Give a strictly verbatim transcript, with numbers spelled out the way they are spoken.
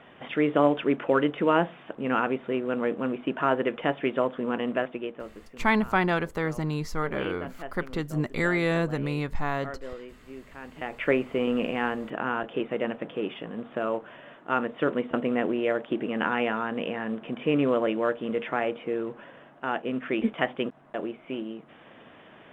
test results reported to us. You know, obviously, when we when we see positive test results, we want to investigate those. As soon Trying to find out if there's so any sort of cryptids in the area that may have had our ability to do contact tracing and uh, case identification, and so um, it's certainly something that we are keeping an eye on and continually working to try to uh, increase testing that we see.